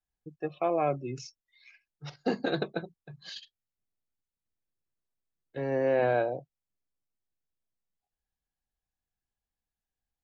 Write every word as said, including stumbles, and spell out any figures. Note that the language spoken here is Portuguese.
de ter falado isso. É,